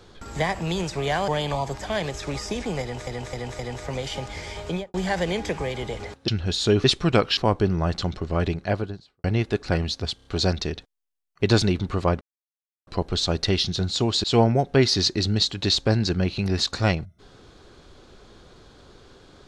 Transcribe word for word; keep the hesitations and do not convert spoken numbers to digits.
That means reality brain all the time. It's receiving that infit, infit, infit information, and yet we haven't integrated it. Has so this production far been light on providing evidence for any of the claims thus presented. It doesn't even provide proper citations and sources. So on what basis is Mister Dispenza making this claim?